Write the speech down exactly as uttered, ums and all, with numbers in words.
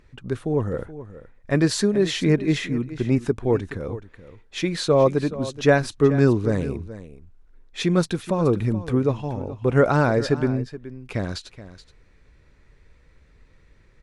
before her, and as soon as she had issued beneath the portico, she saw that it was Jasper Milvain. She must have followed him through the hall, but her eyes had been cast